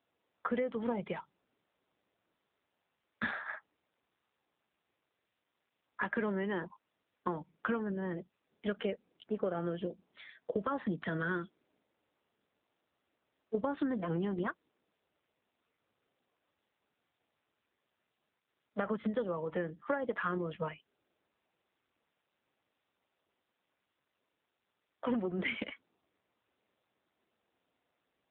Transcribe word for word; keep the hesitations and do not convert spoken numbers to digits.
그래도 울어야 돼요. 아, 그러면은, 어, 그러면은, 이렇게, 이거 나눠줘. 고바순 있잖아. 고바순은 양념이야? 나 그거 진짜 좋아하거든. 후라이드 다 하는 거 좋아해. 그건 뭔데?